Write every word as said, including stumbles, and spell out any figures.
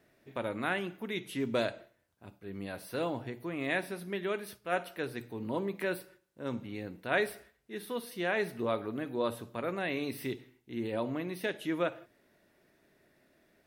Paraná, em Curitiba. A premiação reconhece as melhores práticas econômicas, ambientais e sociais do agronegócio paranaense e é uma iniciativa